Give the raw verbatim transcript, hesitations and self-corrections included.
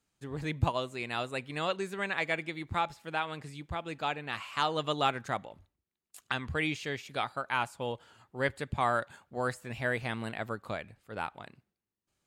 really ballsy. And I was like, you know what, Lisa Rinna, I got to give you props for that one because you probably got in a hell of a lot of trouble. I'm pretty sure she got her asshole ripped apart worse than Harry Hamlin ever could for that one.